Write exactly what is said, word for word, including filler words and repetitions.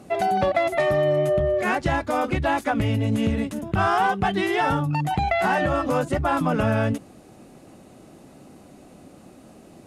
Kacha ko kita kamini nyiri oh padio alongo sepa molony